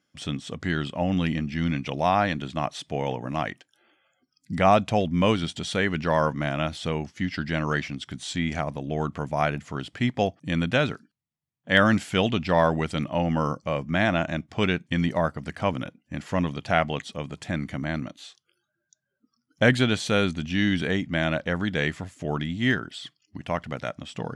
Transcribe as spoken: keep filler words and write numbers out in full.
since it appears only in June and July and does not spoil overnight. God told Moses to save a jar of manna so future generations could see how the Lord provided for his people in the desert. Aaron filled a jar with an omer of manna and put it in the Ark of the Covenant, in front of the tablets of the Ten Commandments. Exodus says the Jews ate manna every day for forty years. We talked about that in the story.